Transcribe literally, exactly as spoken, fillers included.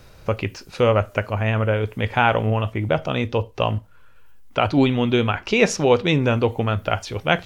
akit fölvettek a helyemre, őt még három hónapig betanítottam, tehát úgymond ő már kész volt, minden dokumentációt meg